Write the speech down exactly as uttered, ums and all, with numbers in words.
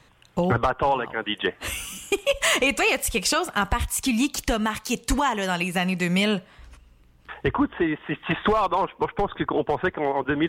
Oh. Un bâtard avec un D J. Et toi, y a-t-il quelque chose en particulier qui t'a marqué, toi, là, dans les années deux mille? Écoute, c'est, c'est cette histoire, non, je, je pense qu'on pensait qu'en deux mille,